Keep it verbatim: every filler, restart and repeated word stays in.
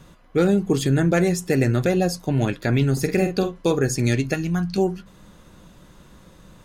Luego incursionó en varias telenovelas como El camino secreto, Pobre señorita Limantour.